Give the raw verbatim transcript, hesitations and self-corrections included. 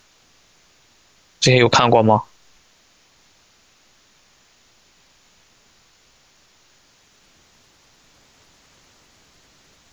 之前有看过吗？